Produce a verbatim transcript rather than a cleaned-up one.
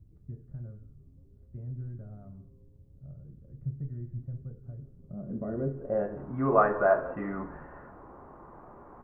hit kind of standard um, uh, configuration template type uh, environments and utilize that to